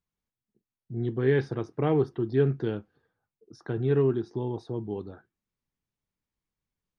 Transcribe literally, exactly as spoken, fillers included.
Не боясь расправы, студенты сканировали слово «свобода».